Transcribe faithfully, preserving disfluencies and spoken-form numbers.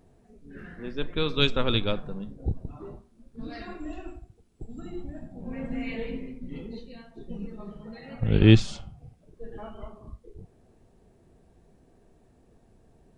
Às vezes é porque os dois estavam ligados também. É isso.